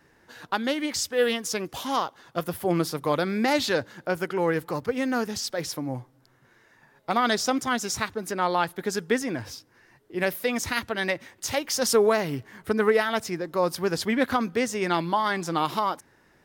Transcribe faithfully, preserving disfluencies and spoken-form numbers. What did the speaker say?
I may be experiencing part of the fullness of God, a measure of the glory of God, but you know there's space for more. And I know sometimes this happens in our life because of busyness. You know, things happen and it takes us away from the reality that God's with us. We become busy in our minds and our hearts.